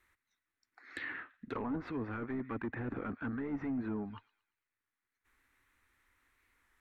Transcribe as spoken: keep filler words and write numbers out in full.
The lens was heavy, but it had an amazing zoom.